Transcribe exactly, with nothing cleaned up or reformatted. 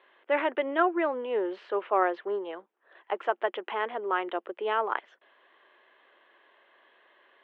There had been no real news so far as we knew, except that Japan had lined up with the Allies.